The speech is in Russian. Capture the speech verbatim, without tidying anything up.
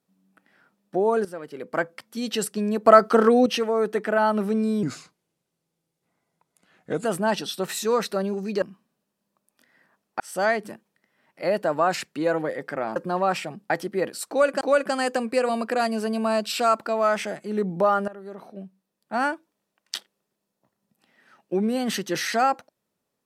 Пользователи практически не прокручивают экран вниз. Это значит, что все, что они увидят на сайте, это ваш первый экран. На вашем. А теперь, сколько, сколько на этом первом экране занимает шапка ваша или баннер вверху? А? Уменьшите шапку